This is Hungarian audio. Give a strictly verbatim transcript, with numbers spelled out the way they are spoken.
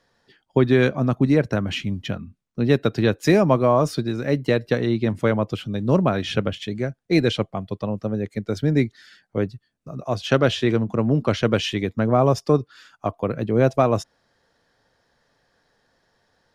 hogy annak úgy értelme sincsen. Ugye, tehát, hogy a cél maga az, hogy ez egy gyertya égjen folyamatosan egy normális sebességgel. Édesapámtól tanultam egyébként ezt mindig, hogy a sebesség, amikor a munka sebességét megválasztod, akkor egy olyat választ,